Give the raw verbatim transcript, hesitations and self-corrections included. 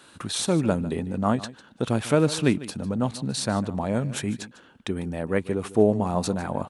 It was so lonely in the night that I fell asleep to the monotonous sound of my own feet doing their regular four miles an hour.